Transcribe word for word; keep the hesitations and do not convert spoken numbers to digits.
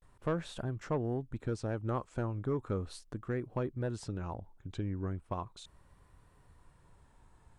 First, I am troubled because I have not found Gokos, the great white medicine owl, continued Running Fox.